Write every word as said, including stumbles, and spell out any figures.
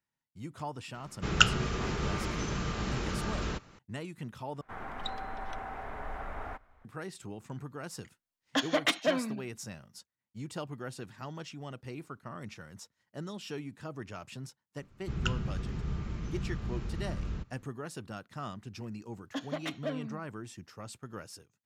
You call the shots on Podcast. And guess what? Now you can call the price tool from Progressive. It works just the way it sounds. You tell Progressive how much you want to pay for car insurance, and they'll show you coverage options that fit your budget. Get your quote today at Progressive dot com to join the over twenty-eight million drivers who trust Progressive.